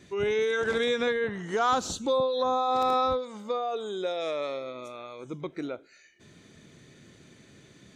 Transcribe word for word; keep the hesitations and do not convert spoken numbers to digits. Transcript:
We're going to be in the Gospel of uh, Love, the book of love.